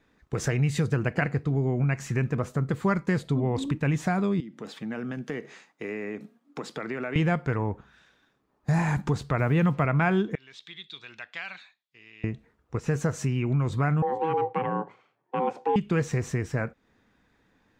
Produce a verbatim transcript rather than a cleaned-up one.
pues a inicios del Dakar, que tuvo un accidente bastante fuerte, estuvo uh-huh. hospitalizado y pues finalmente eh, pues perdió la vida, pero ah, pues para bien o para mal, el espíritu del Dakar, eh, pues es así, unos van, unos vienen, pero el espíritu es ese, o sea,